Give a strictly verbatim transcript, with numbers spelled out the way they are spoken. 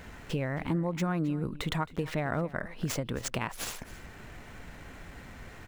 here, and we'll join you to talk the affair over, he said to his guests.